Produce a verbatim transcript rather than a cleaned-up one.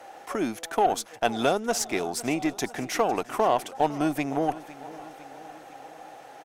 approved course and learn the skills needed to control a craft on moving water.